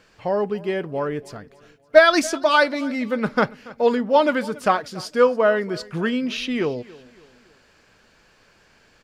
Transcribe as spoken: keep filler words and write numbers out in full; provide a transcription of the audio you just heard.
Horribly geared warrior tank. Barely surviving even only one of his attacks and still wearing this green shield.